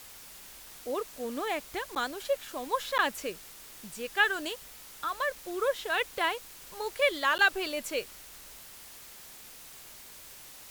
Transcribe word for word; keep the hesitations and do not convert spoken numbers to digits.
ওর কোনও একটা মানসিক সমস্যা আছে যে কারণে আমার পুরো শার্টটায় মুখের লালা ফেলেছে।